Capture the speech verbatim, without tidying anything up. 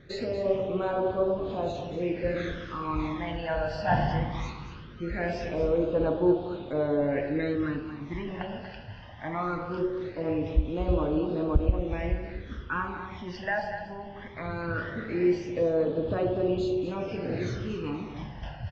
Malcolm has written on many other subjects. He has uh, written a book uh, named Dreaming, another book on memory, Memory Online, and his last book uh, is, uh, the title is Nothing is Given.